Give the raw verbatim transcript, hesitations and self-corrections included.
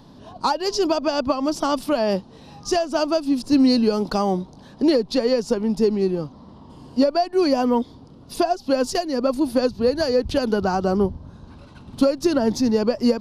Addition papa papa mo san frɛ. Say san fa fifty million kan. Na etua ye seventy million. Ye bedu ya no. First place ye na ye be fu first place na ye twenty dada no. twenty nineteen ye be